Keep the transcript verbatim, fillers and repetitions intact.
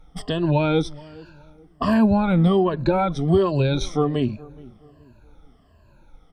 was, I want to know what God's will is for me.